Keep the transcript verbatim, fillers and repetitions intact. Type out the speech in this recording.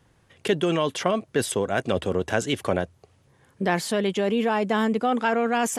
که دونالد ترامپ به سرعت ناتو را تضعیف کند. در سال جاری رای دهندگان قرار است